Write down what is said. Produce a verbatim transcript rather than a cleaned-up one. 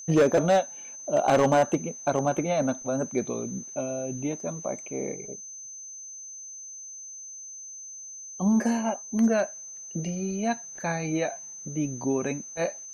Ya karena uh, aromatik aromatiknya enak banget gitu. Uh, dia kan pakai enggak enggak dia kayak digoreng eh